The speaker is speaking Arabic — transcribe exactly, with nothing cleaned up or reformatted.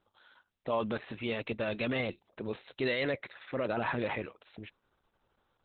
تقعد بس فيها كده جمال، تبص كده عينك تتفرج على حاجة حلوة بس مش